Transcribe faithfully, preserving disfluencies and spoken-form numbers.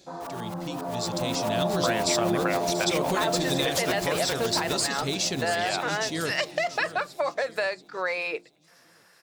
During peak visitation hours in summer. So according to the National Park Service, visitation rates each year for the great